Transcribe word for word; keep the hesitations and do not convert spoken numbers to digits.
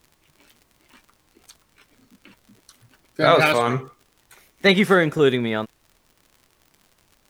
Fantastic. That was fun. Thank you for including me on